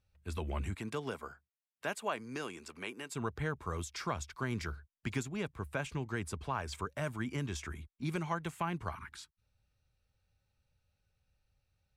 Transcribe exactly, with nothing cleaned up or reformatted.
is the one who can deliver. That's why millions of maintenance and repair pros trust Grainger, because we have professional-grade supplies for every industry, even hard-to-find products.